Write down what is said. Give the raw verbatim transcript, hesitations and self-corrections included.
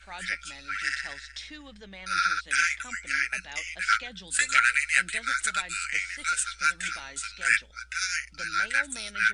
Project manager tells two of the managers at his company about a schedule delay and doesn't provide specifics for the revised schedule. The male manager